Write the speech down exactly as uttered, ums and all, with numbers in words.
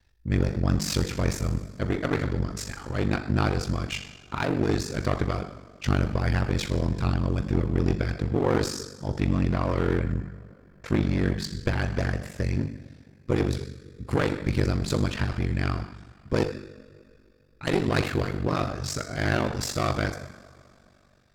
maybe like one search by some every every couple of months now, right? Not not as much. I was, I talked about trying to buy happiness for a long time. I went through a really bad divorce, multi-million dollar in three years, bad, bad thing. But it was great because I'm so much happier now. But I didn't like who I was. I had all this stuff. I had,